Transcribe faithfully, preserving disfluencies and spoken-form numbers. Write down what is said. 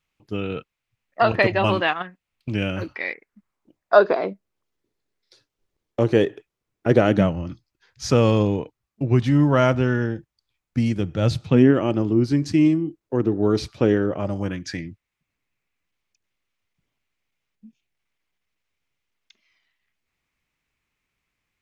the what the Okay, double one. down. Yeah. Okay. Okay. Okay, I got I got one. So, would you rather be the best player on a losing team or the worst player on a winning team?